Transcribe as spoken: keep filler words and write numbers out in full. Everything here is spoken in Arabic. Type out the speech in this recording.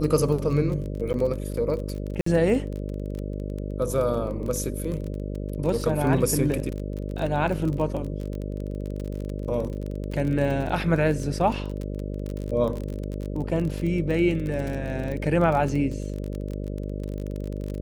كذا بطل منه من غير ما اقول لك اختيارات؟ كذا ايه؟ كذا ممثل فيه. بص وكان انا في عارف ممثلين ال... كتير. انا عارف البطل اه كان آه، احمد عز صح، اه وكان في باين آه، كريم عبد العزيز.